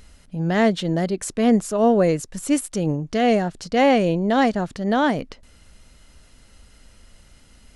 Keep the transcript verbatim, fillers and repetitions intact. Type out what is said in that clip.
Imagine that expense always persisting, day after day, night after night.